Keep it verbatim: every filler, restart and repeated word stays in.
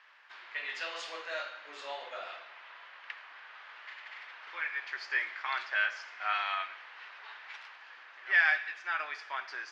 Can you tell us what that was all about? Quite an interesting contest. Um, yeah, it's not always fun to